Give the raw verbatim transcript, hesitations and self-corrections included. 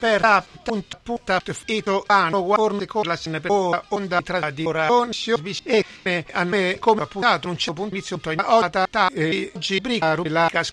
per punto puntato fito hanno guardato con la sine per onda tradizione e a me come appuntato non c'è punto inizio to ota e gibrica la